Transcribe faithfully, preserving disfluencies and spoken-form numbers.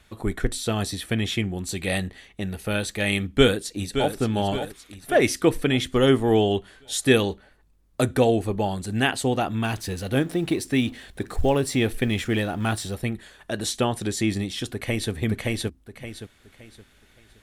We criticised his finishing once again in the first game, but he's but, off the mark. He's fairly scuff finish, but overall still a goal for Barnes, and that's all that matters. I don't think it's the the quality of finish really that matters. I think at the start of the season, it's just the case of him, the case of the case of the case of.